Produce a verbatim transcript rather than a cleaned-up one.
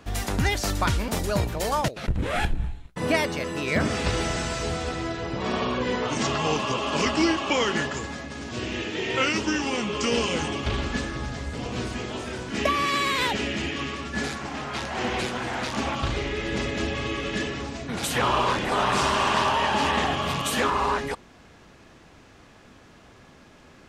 This button will glow. Gadget here. It's called the Ugly Barnacle. Everyone died. Dad! Chocolate! Chocolate!